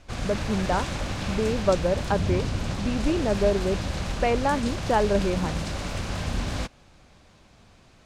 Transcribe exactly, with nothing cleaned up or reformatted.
ਬਠਿੰਡਾ, ਦੇਵਬਗੜ ਅਤੇ ਬੀਬੀ ਨਗਰ ਵਿੱਚ ਪਹਿਲਾਂ ਹੀ ਚੱਲ ਰਹੇ ਹਨ।